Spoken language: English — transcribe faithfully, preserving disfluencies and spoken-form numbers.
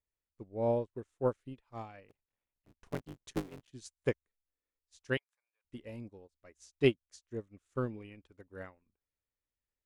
The walls were four feet high and twenty-two inches thick, strengthened at the angles by stakes driven firmly into the ground.